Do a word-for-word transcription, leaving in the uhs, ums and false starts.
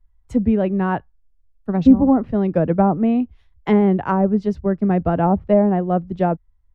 to be like not professional. People weren't feeling good about me, and I was just working my butt off there, and I loved the job.